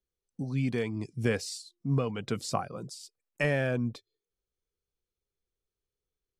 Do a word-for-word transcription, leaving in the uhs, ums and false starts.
leading this moment of silence. And